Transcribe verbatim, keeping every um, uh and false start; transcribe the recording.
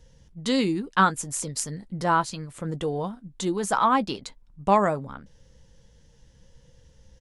"Do," answered Simpson, darting from the door. "Do as I did. Borrow one."